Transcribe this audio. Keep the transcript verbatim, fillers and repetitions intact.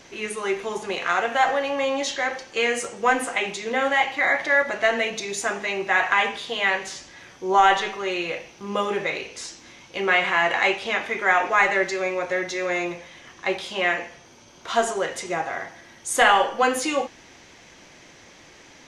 easily pulls me out of that winning manuscript is once I do know that character, but then they do something that I can't logically motivate in my head. I can't figure out why they're doing what they're doing. I can't puzzle it together. So once you